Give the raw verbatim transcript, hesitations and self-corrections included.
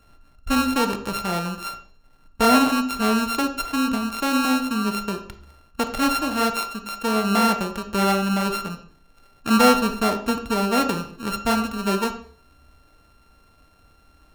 penetrated the silence. Brown and plain footprints and fingers in the sleep. The castle heads stood still and marvelled at their own emotion, and those who felt deeply already responded with a yes